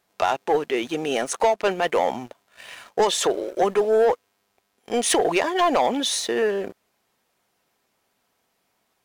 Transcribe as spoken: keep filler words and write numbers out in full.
både gemenskapen med dem och så. Och då såg jag en annons